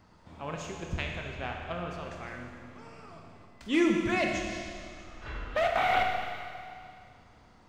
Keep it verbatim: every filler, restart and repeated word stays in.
I want to shoot the tank on his back. Oh no, it's not a fireman. You bitch!